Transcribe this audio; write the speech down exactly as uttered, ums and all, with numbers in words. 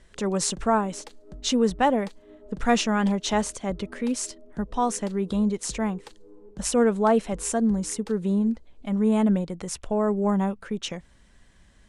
Esther was surprised. She was better. The pressure on her chest had decreased, her pulse had regained its strength. A sort of life had suddenly supervened and reanimated this poor, worn-out creature.